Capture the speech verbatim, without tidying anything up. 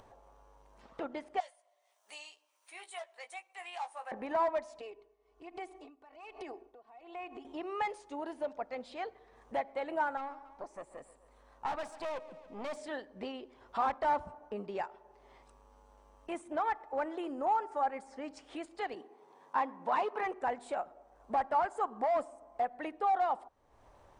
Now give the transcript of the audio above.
to discuss the future trajectory of our beloved state, it is imperative to highlight the immense tourism potential that Telangana possesses. Our state, nestled the heart of India, is not only known for its rich history and vibrant culture, but also boasts a plethora of